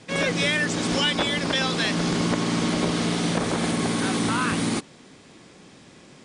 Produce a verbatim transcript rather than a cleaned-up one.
It took the Andersons one year to build it.